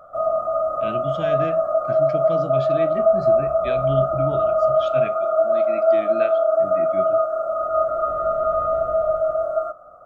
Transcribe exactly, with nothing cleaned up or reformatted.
Yani bu sayede takım çok fazla başarı elde etmese de bir Anadolu kulübü olarak satışlar yapıyordu. Bununla ilgili gelirler elde ediyordu.